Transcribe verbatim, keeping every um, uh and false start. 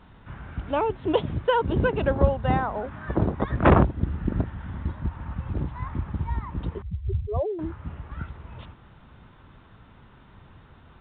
Now it's messed up. It's not gonna roll down. It's rolling.